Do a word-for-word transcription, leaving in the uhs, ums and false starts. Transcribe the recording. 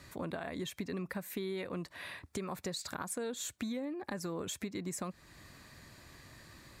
Und äh, ihr spielt in einem Café und dem auf der Straße spielen. Also spielt ihr die Songs